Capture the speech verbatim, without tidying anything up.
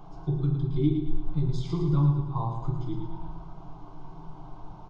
opened the gate and strode down the path quickly.